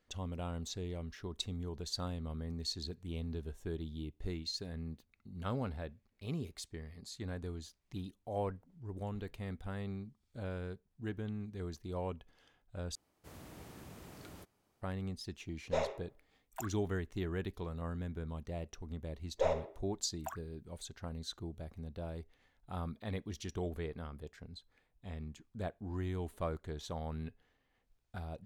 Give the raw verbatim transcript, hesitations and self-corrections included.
time at R M C, I'm sure, Tim, you're the same. I mean, this is at the end of a thirty-year piece, and no one had any experience. You know, there was the odd Rwanda campaign uh, ribbon, there was the odd uh, training institutions, but it was all very theoretical. And I remember my dad talking about his time at Portsea, the officer training school back in the day, um, and it was just all Vietnam veterans. And that real focus on uh,